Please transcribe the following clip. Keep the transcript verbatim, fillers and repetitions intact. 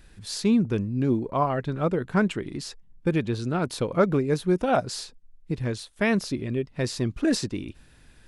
I've seen the new art in other countries, but it is not so ugly as with us. It has fancy in it, has simplicity.